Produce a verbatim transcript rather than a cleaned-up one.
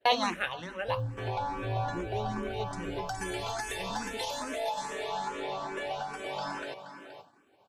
ได้มาหาเรื่องแล้วล่ะ